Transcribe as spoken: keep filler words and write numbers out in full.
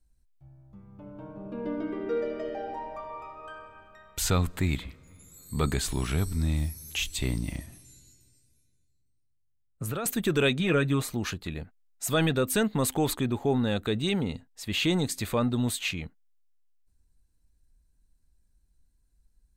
Псалтырь. Богослужебные чтения. Здравствуйте, дорогие радиослушатели! С вами доцент Московской духовной академии, священник Стефан де Мусчи.